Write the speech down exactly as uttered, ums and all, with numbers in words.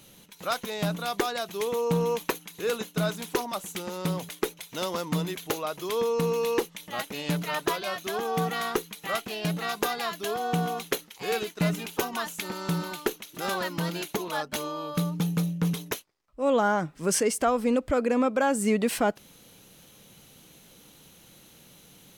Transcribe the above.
Pra quem é trabalhador, ele traz informação, não é manipulador. Pra quem é trabalhadora, pra quem é trabalhador, ele traz informação, não é manipulador. Olá, você está ouvindo o programa Brasil de Fato.